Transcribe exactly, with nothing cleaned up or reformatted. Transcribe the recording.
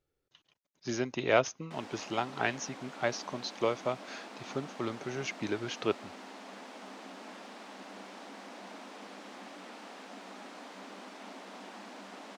Sie sind die ersten und bislang einzigen Eiskunstläufer, die fünf Olympische Spiele bestritten.